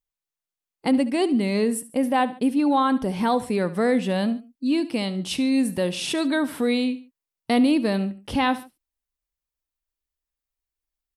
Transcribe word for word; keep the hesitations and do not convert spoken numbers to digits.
And the good news is that if you want a healthier version, you can choose the sugar-free and even kef